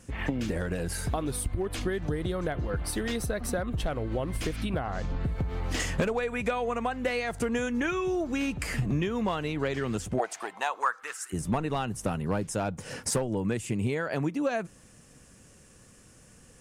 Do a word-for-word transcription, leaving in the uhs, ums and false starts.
There it is. On the Sports Grid Radio Network, Sirius X M, channel one fifty-nine. And away we go on a Monday afternoon. New week, new money, right here on the Sports Grid Network. This is Moneyline. It's Donnie Rightside, solo mission here. And we do have